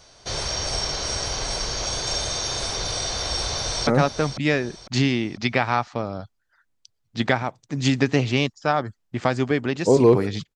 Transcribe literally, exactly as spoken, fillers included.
Aquela tampinha de, de garrafa, de garrafa, de detergente, sabe? E fazia o Beyblade Ô, assim, pô. E louco. a gente